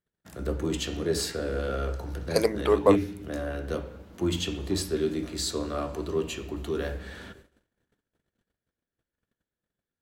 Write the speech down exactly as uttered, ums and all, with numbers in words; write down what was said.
da poiščemo res uh, kompetentne ljudi, uh, da poiščemo tiste ljudi, ki so na področju kulture